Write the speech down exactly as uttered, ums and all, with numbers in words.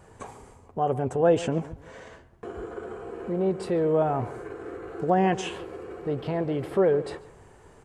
a lot of ventilation. We need to uh, blanch the candied fruit.